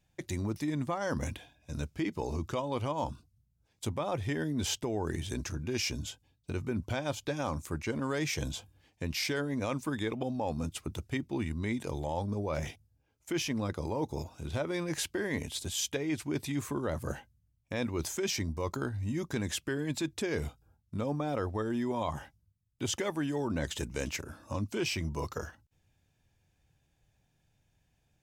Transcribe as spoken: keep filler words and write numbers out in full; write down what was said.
connecting with the environment and the people who call it home. It's about hearing the stories and traditions that have been passed down for generations and sharing unforgettable moments with the people you meet along the way. Fishing like a local is having an experience that stays with you forever. And with Fishing Booker, you can experience it too, no matter where you are. Discover your next adventure on Fishing Booker.